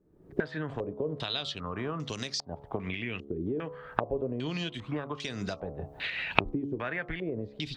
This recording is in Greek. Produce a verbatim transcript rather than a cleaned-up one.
Πράσινων χωρικών θαλάσσιων ορίων των έξι ναυτικών μιλίων στο Αιγαίο από τον Ιούνιο του χίλια εννιακόσια ενενήντα πέντε. Αυτή η σοβαρή απειλή ενισχύθηκε